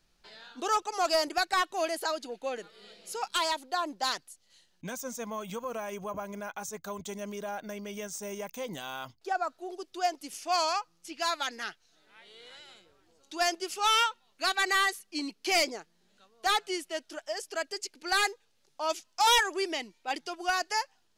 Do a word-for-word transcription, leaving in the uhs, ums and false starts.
Mburuko mogendi bakakole sawo chikokole. So I have done that. Nasensemo yoborai bwabangina ase county Nyamira na imeyense ya Kenya. Kia bakungu twenty-four ti governor. twenty-four governors in Kenya. That is the strategic plan of all women. Baritobugate